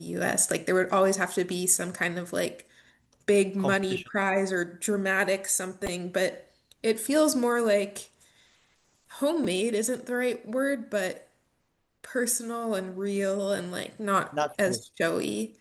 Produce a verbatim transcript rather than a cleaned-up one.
U S. Like there would always have to be some kind of like big money Competition. prize or dramatic something, but it feels more like homemade isn't the right word, but personal and real and like not as Natural. showy.